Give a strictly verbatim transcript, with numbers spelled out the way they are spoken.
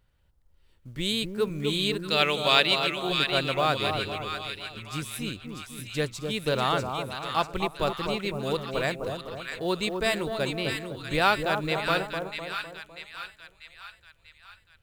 बी इक मीर कारोबारी दी भूमिका नभा दे हे, जिस्सी जच्चगी दरान अपनी पत्नी दी मौत परैंत्त ओह्‌दी भैनु कन्नै ब्याह् करने पर